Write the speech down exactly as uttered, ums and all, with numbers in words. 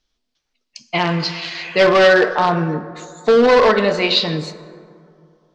And there were um, four organizations